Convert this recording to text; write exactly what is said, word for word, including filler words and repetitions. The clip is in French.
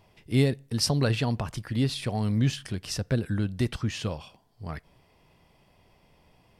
Et elle, elle semble agir en particulier sur un muscle qui s'appelle le détrussor. Voilà.